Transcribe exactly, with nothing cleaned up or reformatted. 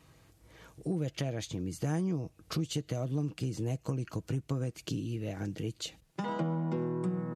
U večerašnjem izdanju čućete odlomke iz nekoliko pripovetki Ive Andrića.